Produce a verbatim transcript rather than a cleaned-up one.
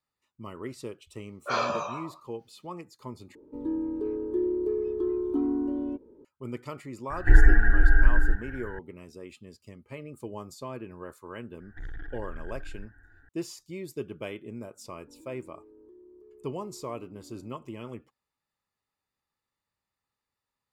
My research team found that News Corp swung its concentration when the country's largest and most powerful media organization is campaigning for one side in a referendum or an election. This skews the debate in that side's favor. The one-sidedness is not the only